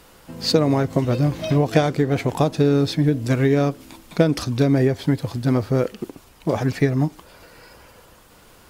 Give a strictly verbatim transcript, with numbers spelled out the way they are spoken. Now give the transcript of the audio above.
السلام عليكم. بعدا الواقعه كيفاش وقعت، سميتو الدريه كانت خدامه، هي سميتو خدامه في واحد الفيرما،